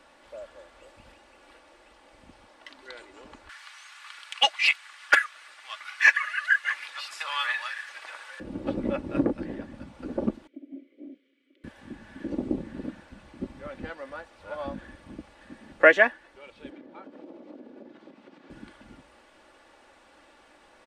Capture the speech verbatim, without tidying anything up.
Oh shit! You're on camera, mate. Smile. Pressure?